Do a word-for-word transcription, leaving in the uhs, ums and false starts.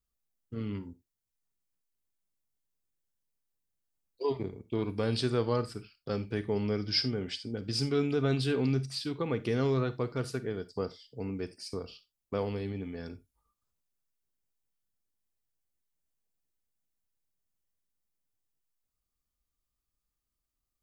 Hmm. Doğru, doğru. Bence de vardır. Ben pek onları düşünmemiştim. Ya bizim bölümde bence onun etkisi yok ama genel olarak bakarsak evet var. Onun bir etkisi var. Ben ona eminim yani.